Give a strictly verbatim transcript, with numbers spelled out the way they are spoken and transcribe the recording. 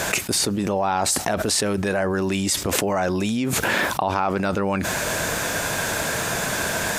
This will be the last episode that I release before I leave. I'll have another one